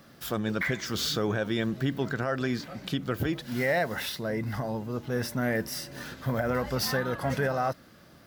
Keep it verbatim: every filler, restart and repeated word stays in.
I mean, the pitch was so heavy and people could hardly keep their feet. Yeah, we're sliding all over the place now. It's weather up this side of the country a lot.